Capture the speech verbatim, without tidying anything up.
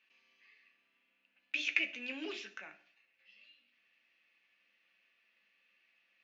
Писька — это не музыка.